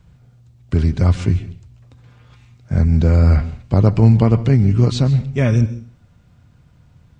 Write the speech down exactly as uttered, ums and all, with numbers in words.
Billy Duffy. And uh, bada boom, bada bing. You got something? Yeah, then